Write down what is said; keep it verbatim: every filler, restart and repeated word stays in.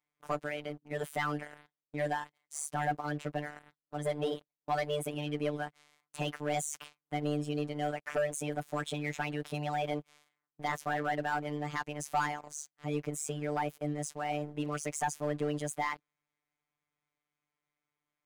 Incorporated, you're the founder, you're the startup entrepreneur. What does it mean? Well, it means that you need to be able to take risk. That means you need to know the currency of the fortune you're trying to accumulate, and that's what I write about in the Happiness Files, how you can see your life in this way and be more successful in doing just that.